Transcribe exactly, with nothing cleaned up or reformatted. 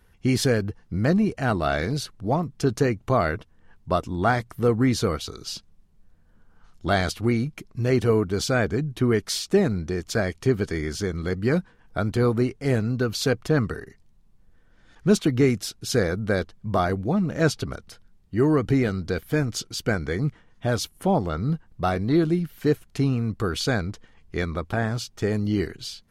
He said many allies want to take part but lack the resources. Last week, NATO decided to extend its activities in Libya until the end of September. Mister Gates said that, by one estimate, European defense spending has fallen by nearly fifteen percent in the past ten years.